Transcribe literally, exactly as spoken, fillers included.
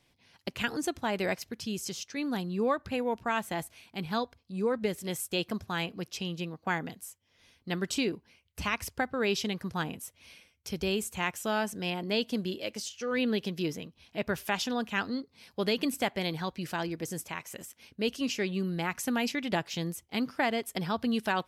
Accountants apply their expertise to streamline your payroll process and help your business stay compliant with changing requirements. Number two, tax preparation and compliance. Today's tax laws, man, they can be extremely confusing. A professional accountant, well, they can step in and help you file your business taxes, making sure you maximize your deductions and credits and helping you file